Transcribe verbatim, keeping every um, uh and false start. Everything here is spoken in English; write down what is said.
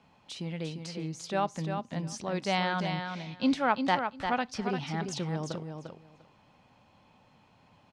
opportunity to stop and, and, and slow and down, slow down and, and interrupt, interrupt that productivity, productivity hamster wheel that